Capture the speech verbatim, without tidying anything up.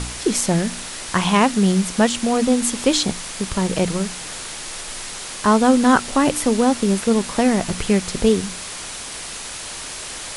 "Thank you, sir. I have means much more than sufficient," replied Edward, although not quite so wealthy as little Clara appeared to be.